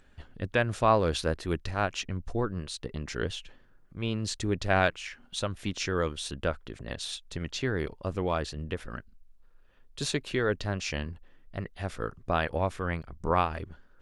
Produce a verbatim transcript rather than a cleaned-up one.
It then follows that to attach importance to interest means to attach some feature of seductiveness to material otherwise indifferent. To secure attention and effort by offering a bribe